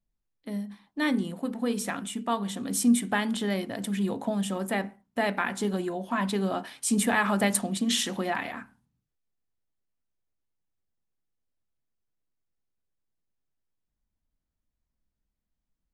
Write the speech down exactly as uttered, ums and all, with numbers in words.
嗯，那你会不会想去报个什么兴趣班之类的？就是有空的时候再再把这个油画这个兴趣爱好再重新拾回来呀？